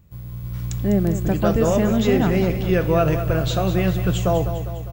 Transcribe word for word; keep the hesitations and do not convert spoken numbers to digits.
É, mas está acontecendo geral. Vem aqui agora recuperar salve, pessoal.